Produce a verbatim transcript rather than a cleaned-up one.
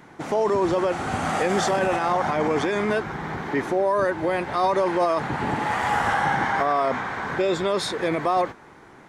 Photos of it inside and out. I was in it before it went out of uh, uh, business in about